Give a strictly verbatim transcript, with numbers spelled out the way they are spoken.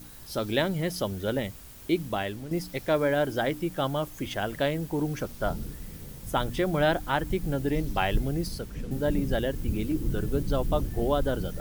सगल्यांक हें समजलें, एक बायल मनीस एका वेळार जायतीं कामां फिशालकायेन करूंक शकता. सांगचें म्हळ्यार आर्थीक नदरेन बायल मनीस सक्षम जाली जाल्यार तिगेली उदरगत जावपाक भोव आदार जाता